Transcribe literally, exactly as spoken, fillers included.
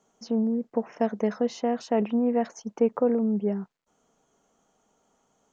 États-Unis pour faire des recherches à l'université Columbia.